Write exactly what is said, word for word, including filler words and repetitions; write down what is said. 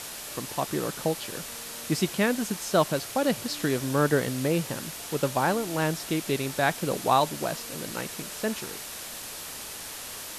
from popular culture. You see, Kansas itself has quite a history of murder and mayhem, with a violent landscape dating back to the Wild West in the nineteenth century.